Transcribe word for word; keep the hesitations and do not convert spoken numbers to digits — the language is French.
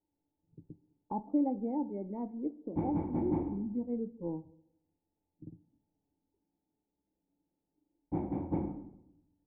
Après la guerre, des navires sont envoyés pour libérer le port.